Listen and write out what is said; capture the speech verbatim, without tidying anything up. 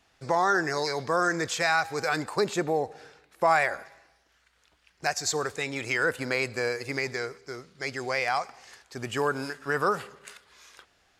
barn, he'll, he'll burn the chaff with unquenchable fire. That's the sort of thing you'd hear if you made the if you made the, the made your way out to the Jordan River.